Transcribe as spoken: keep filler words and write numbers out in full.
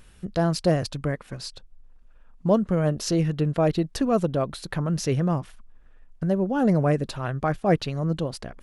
downstairs to breakfast. Montmorency had invited two other dogs to come and see him off, and they were whiling away the time by fighting on the doorstep.